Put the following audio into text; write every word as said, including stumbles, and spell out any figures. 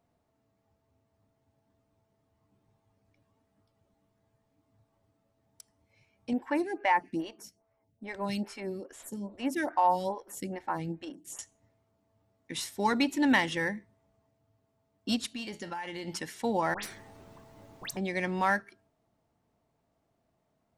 In quaver backbeat, you're going to, so these are all signifying beats. There's four beats in a measure. Each beat is divided into four, and you're going to mark